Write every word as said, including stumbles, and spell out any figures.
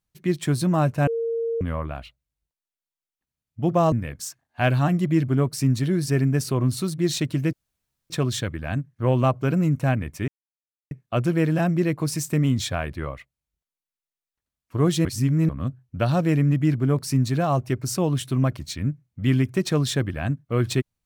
bir çözüm alternatifi sunuyorlar. Bu bağlantılar, herhangi bir blok zinciri üzerinde sorunsuz bir şekilde çalışabilen, roll-up'ların interneti adı verilen bir ekosistemi inşa ediyor. Proje Zimni'nin daha verimli bir blok zinciri altyapısı oluşturmak için birlikte çalışabilen, ölçekli